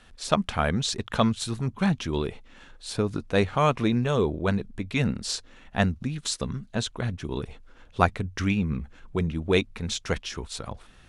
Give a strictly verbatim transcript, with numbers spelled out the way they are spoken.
Sometimes it comes to them gradually, so that they hardly know when it begins, and leaves them as gradually, like a dream when you wake and stretch yourself.